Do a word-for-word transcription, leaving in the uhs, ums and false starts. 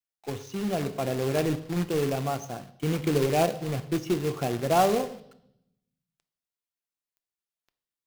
cocina para lograr el punto de la masa, tiene que lograr una especie de hojaldrado.